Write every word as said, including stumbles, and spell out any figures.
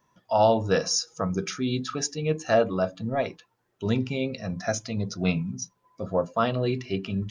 All this from the tree twisting its head left and right, blinking and testing its wings, before finally taking